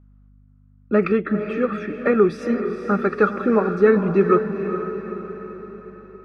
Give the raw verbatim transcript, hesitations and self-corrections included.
L'agriculture fut elle aussi un facteur primordial du développement.